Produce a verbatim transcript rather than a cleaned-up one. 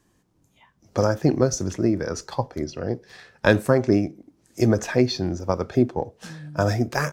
Yeah. But I think most of us leave it as copies, right? And frankly, imitations of other people. Mm. And I think that